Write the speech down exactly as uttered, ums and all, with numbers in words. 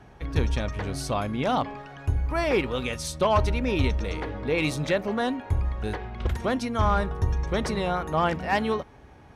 Active champion, just sign me up. Great, we'll get started immediately. Ladies and gentlemen, the twenty-ninth, twenty-ninth annual